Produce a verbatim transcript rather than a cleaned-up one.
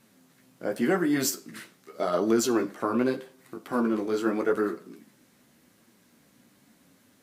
Uh, if you've ever used uh, alizarin permanent, or permanent alizarin, whatever